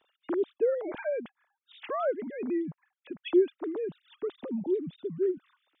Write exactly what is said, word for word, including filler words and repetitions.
He was staring ahead, striving, I mean, to pierce the mist for some glimpse of this